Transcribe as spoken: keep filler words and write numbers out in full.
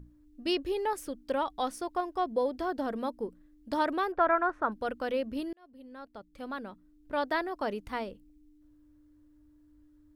ବିଭିନ୍ନ ସୂତ୍ର ଅଶୋକଙ୍କ ବୌଦ୍ଧଧର୍ମକୁ ଧର୍ମାନ୍ତରଣ ସମ୍ପର୍କରେ ଭିନ୍ନ ଭିନ୍ନ ତଥ୍ୟମାନ ପ୍ରଦାନ କରିଥାଏ ।